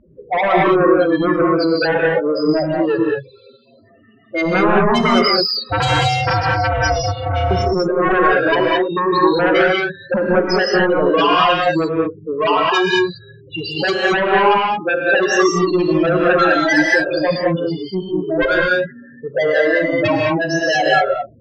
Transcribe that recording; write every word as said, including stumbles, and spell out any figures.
all I do is move in this direction and that's it. And now I do this, this is the order that I don't lose the weather, and what's that on the rods with the rockets, just take them off, but basically you can move it and that's something to keep the weather, but they really don't mess that up.